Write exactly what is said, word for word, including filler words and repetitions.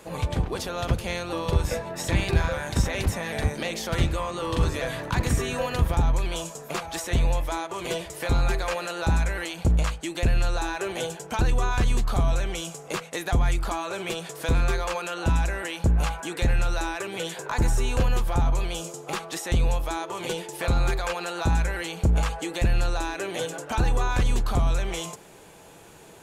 With your love I can't lose. Say nine, say ten, make sure you gon' lose, yeah. I can see you wanna vibe with me, just say you wanna vibe with me. Feeling like I won a lottery, you getting a lot of me. Probably why are you calling me, is that why you calling me? Feeling like I won a lottery, you getting a lot of me. I can see you wanna vibe with me, just say you wanna vibe with me. Feeling like I won a lottery, you getting a lot of me. Probably why are you calling me?